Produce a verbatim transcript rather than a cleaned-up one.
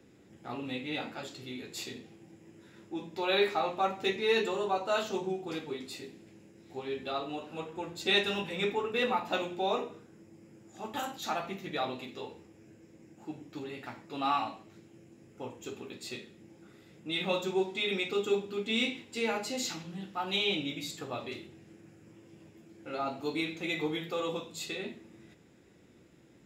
কালো মেঘে আকাশ ঢেকে গেছে, উত্তরের খালপাড় থেকে জড়ো বাতাস হু করে বইছে, কোলের ডাল মটমট করছে যেন ভেঙে পড়বে মাথার উপর। হঠাৎ সারা পৃথিবী আলোকিত, খুব দূরে কাট্টনাদ পর্য পড়েছে। নিরহ যুবকটির মৃত চোখ দুটি যে আছে সামনের পানে নিবিষ্ট ভাবে। রাত গভীর থেকে গভীরতর হচ্ছে,